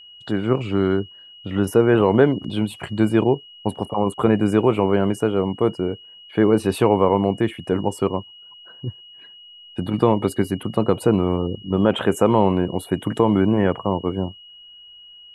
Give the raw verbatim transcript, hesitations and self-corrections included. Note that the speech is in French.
Je te jure, je, je le savais. Genre, même, je me suis pris deux zéro. On se, pre- enfin, on se prenait deux zéro. J'ai envoyé un message à mon pote. euh, je fais, ouais, c'est sûr, on va remonter. Je suis tellement serein. C'est tout le temps, parce que c'est tout le temps comme ça. Nos, nos matchs récemment, on est, on se fait tout le temps mener et après, on revient.